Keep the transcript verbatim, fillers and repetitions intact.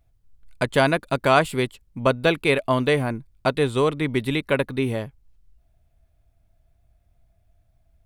ਅਚਾਨਕ ਅਕਾਸ਼ ਵਿੱਚ ਬੱਦਲ ਘਿਰ ਆਉਂਦੇ ਹਨ ਅਤੇ ਜ਼ੋਰ ਦੀ ਬਿਜਲੀ ਕੜਕਦੀ ਹੈ।